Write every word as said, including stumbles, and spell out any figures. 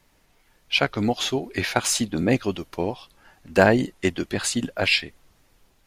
Chaque morceau est farci de maigre de porc, d'ail et de persil haché.